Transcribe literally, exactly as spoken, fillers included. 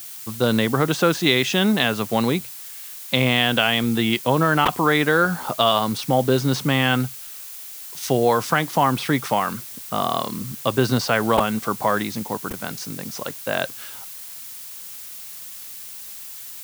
the neighborhood association as of one week. And I am the owner and operator, um, small businessman for Frank Farms Freak Farm, um, a business I run for parties and corporate events and things like that.